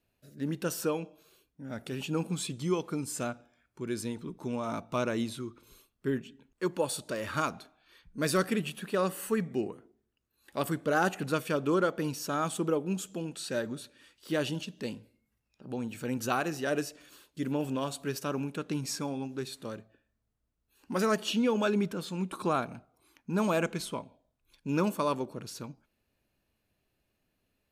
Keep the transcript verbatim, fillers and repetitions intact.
limitação uh, que a gente não conseguiu alcançar, por exemplo, com a Paraíso Perdido. Eu posso estar errado, mas eu acredito que ela foi boa. Ela foi prática, desafiadora a pensar sobre alguns pontos cegos que a gente tem, tá bom? Em diferentes áreas e áreas que irmãos nossos prestaram muita atenção ao longo da história. Mas ela tinha uma limitação muito clara. Não era pessoal. Não falava ao coração.